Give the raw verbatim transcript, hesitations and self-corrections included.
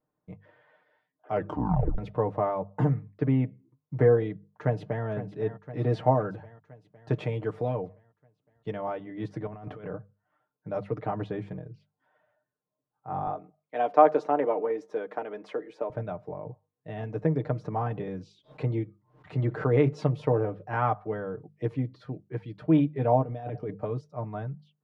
I profile to be very transparent. It it is hard to change your flow. You know, uh, you're used to going on Twitter, and that's where the conversation is. Um, and I've talked to Stani about ways to kind of insert yourself in that flow. And the thing that comes to mind is, can you can you create some sort of app where if you tw- if you tweet, it automatically posts on Lens?